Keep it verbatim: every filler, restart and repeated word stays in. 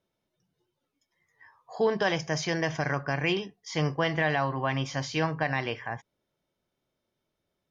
Junto a la estación de ferrocarril se encuentra la urbanización Canalejas.